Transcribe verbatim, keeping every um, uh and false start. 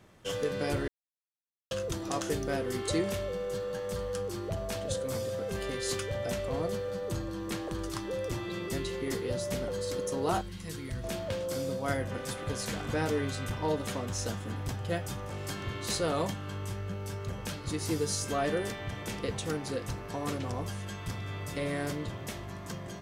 Then battery, pop in battery two. Just going to put the case back on. And here is the mouse. It's a lot heavier than the wired mouse because it's got batteries and all the fun stuff in it. Okay? So, as you see this slider, it turns it on and off. And